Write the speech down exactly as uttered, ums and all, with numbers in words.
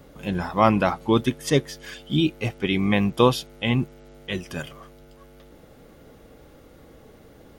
en las bandas Gothic Sex y experimentos en el terror.